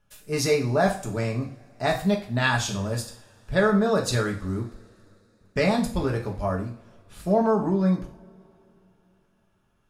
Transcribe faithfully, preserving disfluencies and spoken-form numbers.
is a left-wing, ethnic nationalist, paramilitary group, banned political party, former ruling